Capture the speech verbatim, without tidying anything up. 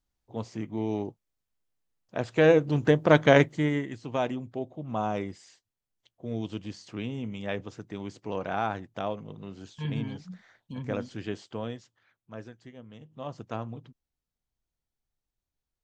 consigo. Acho que é de um tempo para cá é que isso varia um pouco mais com o uso de streaming, aí você tem o explorar e tal no- nos streamings, Uhum, aquelas uhum. sugestões, mas antigamente, nossa, tava muito